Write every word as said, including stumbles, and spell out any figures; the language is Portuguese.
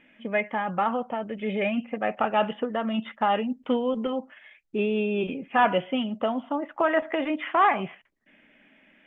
vai estar abarrotado de gente, você vai pagar absurdamente caro em tudo, e sabe assim? Então são escolhas que a gente faz.